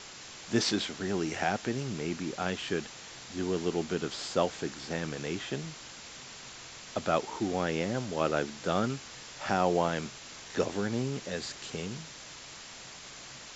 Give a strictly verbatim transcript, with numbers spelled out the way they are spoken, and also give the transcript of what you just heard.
this is really happening. Maybe I should do a little bit of self-examination about who I am, what I've done, how I'm governing as king.